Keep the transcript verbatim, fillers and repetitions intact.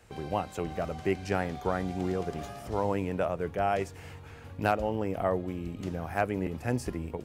we want. So you got a big giant grinding wheel that he's throwing into other guys. Not only are we, you know, having the intensity, but